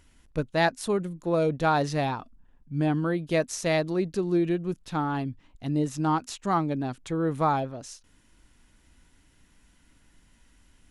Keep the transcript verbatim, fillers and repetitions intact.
But that sort of glow dies out. Memory gets sadly diluted with time and is not strong enough to revive us.